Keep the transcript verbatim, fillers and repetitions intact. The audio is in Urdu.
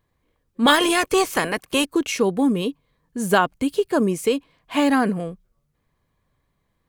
مالیاتی صنعت کے کچھ شعبوں میں ضابطے کی کمی سے حیران ہوں۔